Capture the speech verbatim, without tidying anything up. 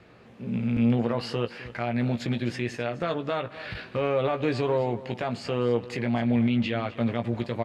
Nu vreau să, ca nemulțumitul să iese la darul, dar la doi zero puteam să ținem mai mult mingea pentru că am făcut câteva